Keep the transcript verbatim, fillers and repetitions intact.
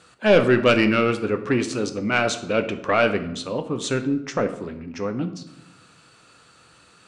Everybody knows that a priest says the Mass without depriving himself of certain trifling enjoyments.